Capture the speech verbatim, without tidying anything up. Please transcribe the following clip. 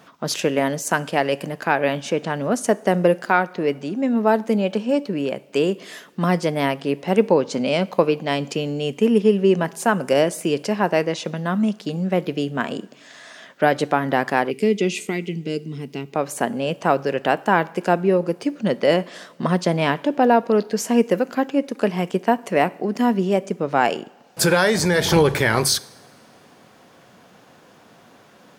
ඔස්ට්‍රේලියානු සංඛ්‍යාලේඛන කාර්යාංශයට අනුව සැප්තැම්බර් කාර්තුවේදී මෙම වර්ධනයට හේතු වී ඇත්තේ මහජනයාගේ පරිභෝජනය කොවිඩ් නයින්ටීන් නීති ලිහිල්වීමත් සමග සියයට හතයි දශම නවයකින් වැඩිවීමයි. රාජ්‍ය පාණ්ඩාකාරික ජොෂ් ෆ්‍රයිඩන්බර්ග් මහතා පවසන්නේ තවදුරටත් ආර්ථික අභියෝග තිබුණද මහජනයාට බලාපොරොත්තු සහිතව කටයුතු කළ හැකි තත්ත්වයක් උදා වී ඇති බවයි. Today's national accounts